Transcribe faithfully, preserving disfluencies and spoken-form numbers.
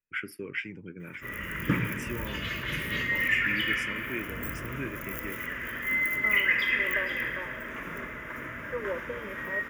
是所有事情都会跟他说，希望保持一个相对的相对的边界。嗯，明白明白。就我跟你还